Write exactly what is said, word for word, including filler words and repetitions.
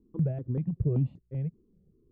come back, make a push, and